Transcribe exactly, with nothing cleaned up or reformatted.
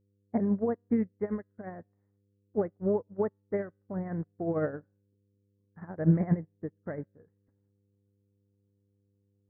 And what do Democrats, like, wh- what's their plan for how to manage this crisis?